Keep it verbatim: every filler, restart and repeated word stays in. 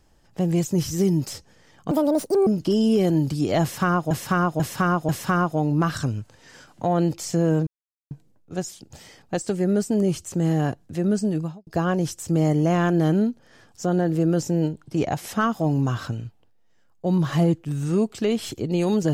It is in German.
wenn wir es nicht sind und wenn wir nicht im Gehen die Erfahrung, Erfahrung, Erfahrung, Erfahrung machen. Und äh, was, weißt du, wir müssen nichts mehr, wir müssen überhaupt gar nichts mehr lernen, sondern wir müssen die Erfahrung machen, um halt wirklich in die Umsetzung